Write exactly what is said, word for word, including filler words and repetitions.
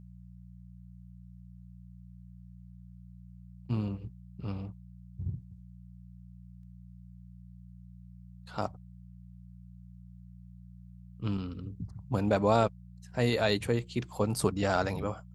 อืมอืมครับอืมเหมือนแบบว่าให้ไอช่วยคิดค้นสูตรยาอะไรอย่างงี้ป่ะ